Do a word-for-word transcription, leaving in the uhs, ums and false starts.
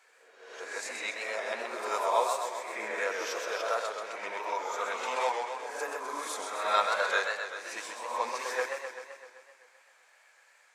Seine Begrüßung.